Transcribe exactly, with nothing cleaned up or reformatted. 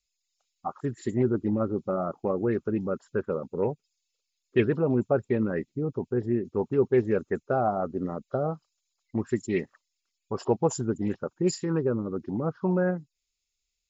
Αυτή τη στιγμή δοκιμάζω τα Huawei FreeBuds τέσσερα Pro και δίπλα μου υπάρχει ένα ηχείο το, παίζει, το οποίο παίζει αρκετά δυνατά μουσική. Ο σκοπός της δοκιμής αυτής είναι για να δοκιμάσουμε